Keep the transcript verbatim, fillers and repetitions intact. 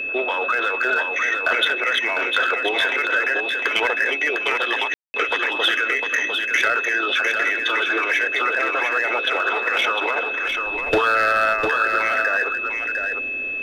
وكذا وكذا انا مسافر اسمع منتخب وسافرت اجازه المره جنبي والبلد اللي حصل الفتره البسيطه دي مش عارف ايه الحاجات اللي بتحصل دي والمشاكل. انا طبعا راجع مصر بعد بكره ان شاء الله و